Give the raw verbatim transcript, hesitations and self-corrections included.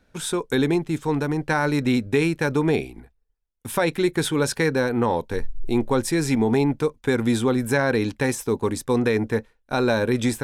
corso Elementi fondamentali di Data Domain. Fai clic sulla scheda Note in qualsiasi momento per visualizzare il testo corrispondente alla registrazione